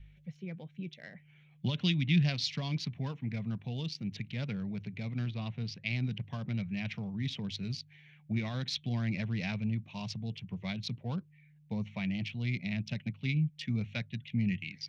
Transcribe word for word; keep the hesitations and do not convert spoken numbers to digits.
foreseeable future. Luckily, we do have strong support from Governor Polis, and together with the Governor's Office and the Department of Natural Resources, we are exploring every avenue possible to provide support, both financially and technically, to affected communities.